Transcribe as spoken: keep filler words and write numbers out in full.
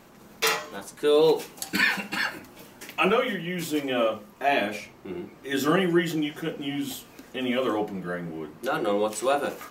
That's cool. I know you're using uh, ash. Mm-hmm. Is there any reason you couldn't use any other open grain wood? No, none whatsoever.